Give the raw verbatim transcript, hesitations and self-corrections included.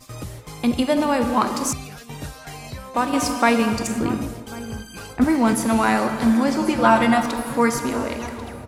And even though I want to sleep, my body is fighting to sleep. Every once in a while, a noise will be loud enough to force me awake.